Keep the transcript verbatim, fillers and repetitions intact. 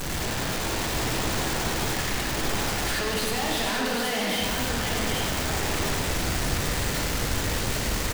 Foi viajado, né?